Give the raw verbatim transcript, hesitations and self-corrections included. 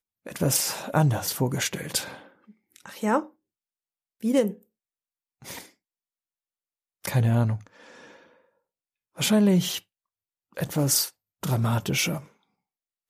etwas anders vorgestellt. Ach ja? Wie denn? Keine Ahnung. Wahrscheinlich etwas dramatischer.